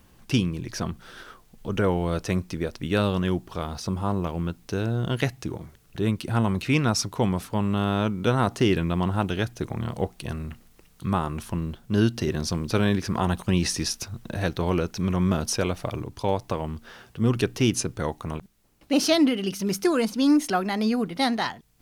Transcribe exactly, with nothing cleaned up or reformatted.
ting liksom. Och då tänkte vi att vi gör en opera som handlar om ett, en rättegång. Det handlar om en kvinna som kommer från den här tiden där man hade rättegångar och en man från nutiden. Som, så den är liksom anakronistiskt helt och hållet, men de möts i alla fall och pratar om de olika tidsepokerna. Men kände du liksom historiens vingslag när ni gjorde den där?